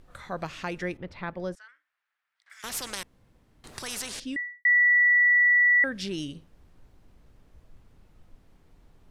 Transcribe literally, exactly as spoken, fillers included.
carbohydrate metabolism. Muscle mass plays a huge energy